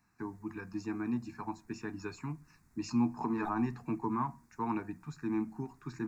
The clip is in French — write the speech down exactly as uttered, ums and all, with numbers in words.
Et au bout de la deuxième année, différentes spécialisations. Mais sinon, première année, tronc commun, tu vois, on avait tous les mêmes cours, tous les